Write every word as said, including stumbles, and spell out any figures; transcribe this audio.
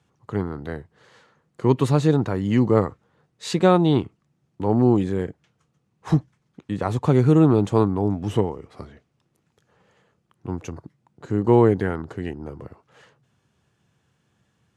그랬는데 그것도 사실은 다 이유가 시간이 너무 이제 훅 야속하게 흐르면 저는 너무 무서워요. 사실 너무 좀 그거에 대한 그게 있나 봐요.